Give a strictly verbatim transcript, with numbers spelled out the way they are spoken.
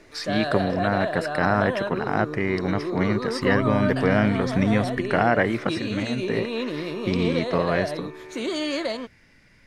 Sí, como una cascada de chocolate, una fuente, así algo donde puedan los niños picar ahí fácilmente y todo esto.